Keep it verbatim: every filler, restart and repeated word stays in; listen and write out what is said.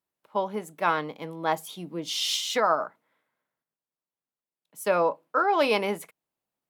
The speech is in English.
pull his gun unless he was sure. So early in his